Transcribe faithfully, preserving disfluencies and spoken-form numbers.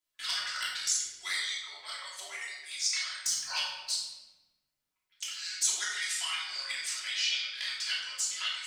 practice way you go about avoiding these kinds of problems. So where do you find more information and templates?